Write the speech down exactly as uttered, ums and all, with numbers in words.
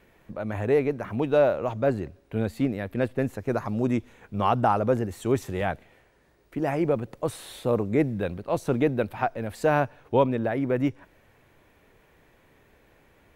بقى مهاريه جدا. حمودي ده راح بازل تونسين، يعني في ناس بتنسى كده حمودي انه عدى على بازل السويسري. يعني في لعيبه بتاثر جدا بتاثر جدا في حق نفسها، وهو من اللعيبه دي.